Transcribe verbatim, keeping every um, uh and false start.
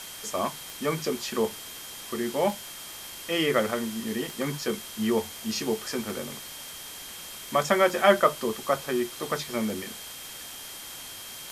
그래서 영 점 칠오 그리고 A에 갈 확률이 영 점 이오, 이십오 퍼센트 되는 거죠. 마찬가지 R 값도 똑같이, 똑같이 계산됩니다.